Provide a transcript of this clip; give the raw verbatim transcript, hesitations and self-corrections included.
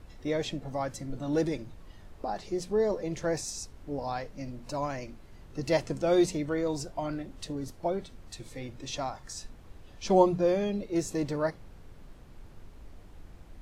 The ocean provides him with a living, but his real interests lie in dying, the death of those he reels on to his boat to feed the sharks. Sean Byrne is the direct